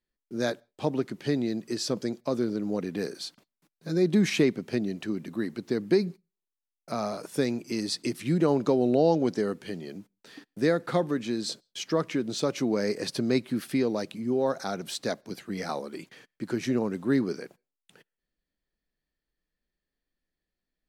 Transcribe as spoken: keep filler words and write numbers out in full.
that public opinion is something other than what it is. And they do shape opinion to a degree, but their big uh, thing is if you don't go along with their opinion, their coverage is structured in such a way as to make you feel like you're out of step with reality because you don't agree with it.